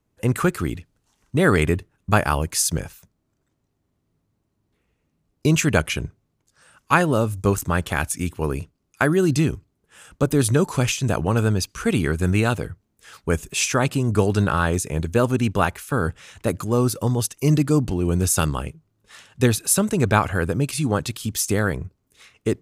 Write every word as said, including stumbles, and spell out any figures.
and Quick Read, narrated by Alex Smith. Introduction. I love both my cats equally. I really do. But there's no question that one of them is prettier than the other, with striking golden eyes and velvety black fur that glows almost indigo blue in the sunlight. There's something about her that makes you want to keep staring. It